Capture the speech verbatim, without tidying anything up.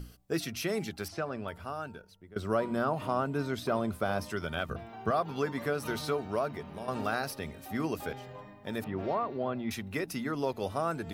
They should change it to selling like Hondas, because right now, Hondas are selling faster than ever. Probably because they're so rugged, long-lasting, and fuel-efficient. And if you want one, you should get to your local Honda